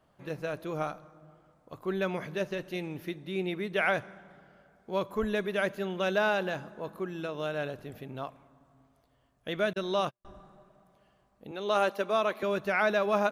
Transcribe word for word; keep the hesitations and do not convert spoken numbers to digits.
محدثاتها وكل محدثة في الدين بدعة وكل بدعة ضلالة وكل ضلالة في النار. عباد الله، إن الله تبارك وتعالى وهب